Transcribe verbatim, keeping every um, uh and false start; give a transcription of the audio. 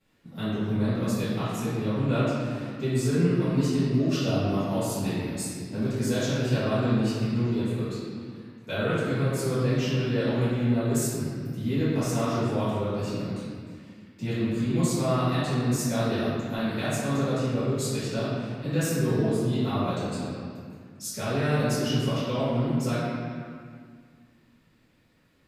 Ein Dokument aus dem achtzehnten Jahrhundert dem Sinn und nicht den Buchstaben nach auszulegen ist, damit gesellschaftlicher Wandel nicht ignoriert wird. Barrett gehört zur Denkschule der Originalisten, die jede Passage wortwörtlich nimmt. Deren Primus war Antonin Scalia, ein erzkonservativer Höchstrichter, in dessen Büro sie arbeitete. Scalia, inzwischen verstorben, sagt